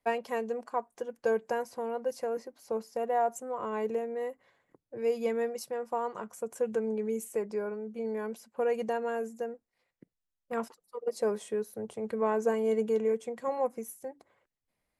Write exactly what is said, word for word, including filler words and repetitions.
Ben kendimi kaptırıp dörtten sonra da çalışıp sosyal hayatımı, ailemi ve yemem içmem falan aksatırdım gibi hissediyorum. Bilmiyorum, spora gidemezdim. Hafta sonu çalışıyorsun çünkü bazen yeri geliyor. Çünkü home office'sin.